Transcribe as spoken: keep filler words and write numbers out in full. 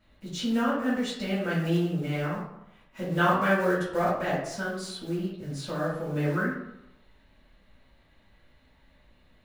Did she not understand my meaning now? Had not my words brought back some sweet and sorrowful memory?